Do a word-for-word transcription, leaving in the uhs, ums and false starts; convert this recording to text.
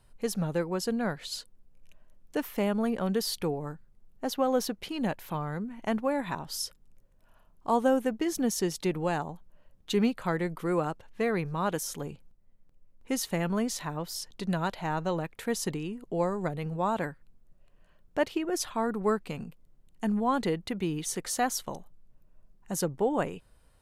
His mother was a nurse. The family owned a store, as well as a peanut farm and warehouse. Although the businesses did well, Jimmy Carter grew up very modestly. His family's house did not have electricity or running water. But he was hard-working and wanted to be successful. As a boy,